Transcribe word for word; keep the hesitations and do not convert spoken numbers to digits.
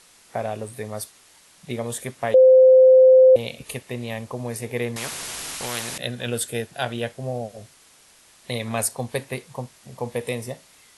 para los demás, digamos que países eh, que tenían como ese gremio, o en, en, en los que había como eh, más compete, com, competencia,